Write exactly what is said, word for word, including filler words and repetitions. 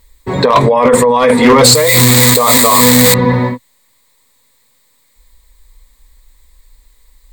dot water for life U S A dot com.